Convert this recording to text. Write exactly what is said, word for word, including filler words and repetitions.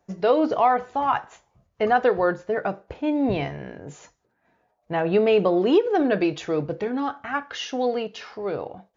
those are thoughts. In other words, they're opinions. Now, you may believe them to be true, but they're not actually true.